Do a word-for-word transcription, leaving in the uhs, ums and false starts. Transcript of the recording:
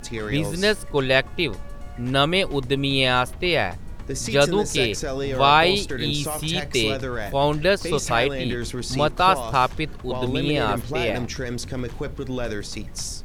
Business कोलैक्टिव नमें उद्यमियें आस्तै है, जदूं के वाई ई सी ते फाउंडर्स सोसाइटी मता स्थापित उद्यमियें आस्तै है।